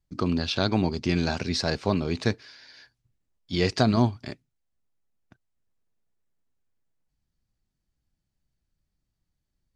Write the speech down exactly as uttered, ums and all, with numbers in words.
Con de allá como que tienen la risa de fondo, ¿viste? Y esta no. eh,